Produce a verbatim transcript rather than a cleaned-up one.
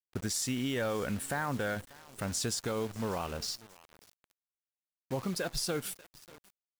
with the C E O and founder, Francisco Morales. Welcome to episode